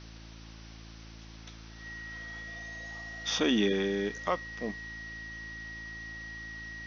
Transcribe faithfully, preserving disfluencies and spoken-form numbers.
Ça y est, hop, on